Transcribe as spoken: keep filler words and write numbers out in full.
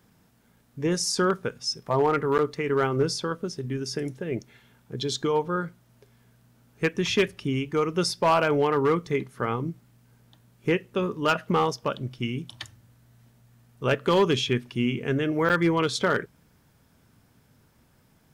This surface, if I wanted to rotate around this surface, I'd do the same thing. I just go over, hit the shift key, go to the spot I want to rotate from, hit the left mouse button key, let go of the shift key, and then wherever you want to start.